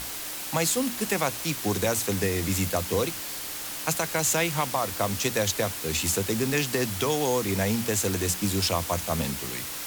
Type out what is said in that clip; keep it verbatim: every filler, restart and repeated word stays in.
Mai sunt câteva tipuri de astfel de vizitatori, asta ca să ai habar cam ce te așteaptă și să te gândești de două ori înainte să le deschizi ușa apartamentului.